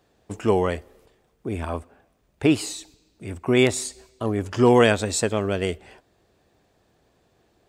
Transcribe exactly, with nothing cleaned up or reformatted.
of glory. We have peace, we have grace, and we have glory, as I said already.